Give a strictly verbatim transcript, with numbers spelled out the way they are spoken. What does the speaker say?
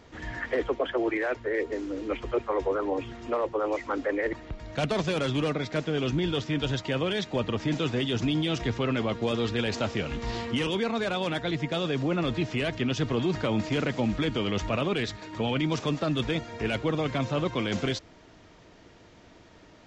Esto por seguridad eh, nosotros no lo podemos, no lo podemos mantener. catorce horas duró el rescate de los mil doscientos esquiadores, cuatrocientos de ellos niños que fueron evacuados de la estación. Y el gobierno de Aragón ha calificado de buena noticia que no se produzca un cierre completo de los paradores. Como venimos contándote, el acuerdo alcanzado con la empresa